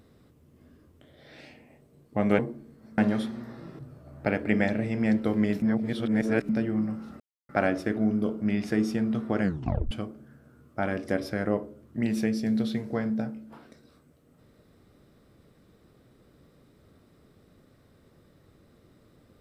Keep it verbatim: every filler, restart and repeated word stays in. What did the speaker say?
Cuando en años, para el primer regimiento mil novecientos setenta y uno, para el segundo mil seiscientos cuarenta y ocho, para el tercero mil seiscientos cincuenta,